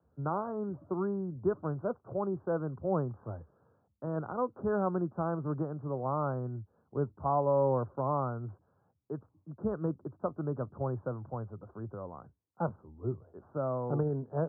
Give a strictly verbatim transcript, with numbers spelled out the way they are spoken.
nine three difference. That's twenty-seven points. Right. And I don't care how many times we're getting to the line with Paolo or Franz. It's you can't make it's tough to make up twenty-seven points at the free throw line. Absolutely. So I mean,